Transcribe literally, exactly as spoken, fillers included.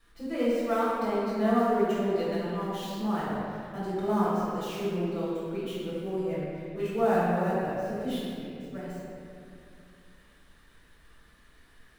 To this Ralph deigned no other rejoinder than a harsh smile and a glance at the shrivelled old creature before him, which were, however, sufficiently expressive.